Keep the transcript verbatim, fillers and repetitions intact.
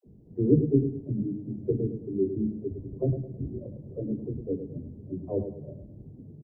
Heuristics can be considered solutions to the complexity of clinical judgment in healthcare.